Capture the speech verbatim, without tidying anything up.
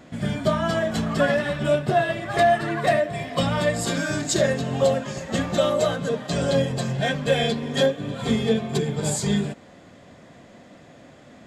Mẹ luôn thấy ghét ghét mãi giữ trên môi những câu hoa thật tươi, em đẹp nhất khi em cười và xin.